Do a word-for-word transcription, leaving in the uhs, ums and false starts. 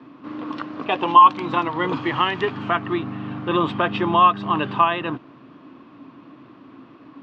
Got the markings on the rims behind it, factory little inspection marks on the tie.